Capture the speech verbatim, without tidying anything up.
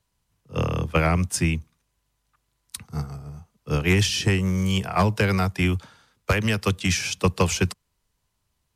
v rámci riešení alternatív. Pre mňa totiž toto všetko